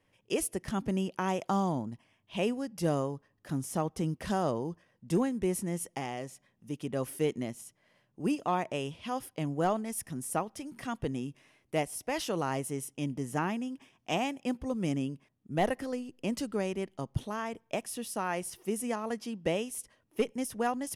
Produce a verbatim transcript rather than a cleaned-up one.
It's the company I own, Haywood Doe Consulting Co., doing business as Vicky Doe Fitness. We are a health and wellness consulting company that specializes in designing and implementing medically integrated applied exercise physiology-based fitness wellness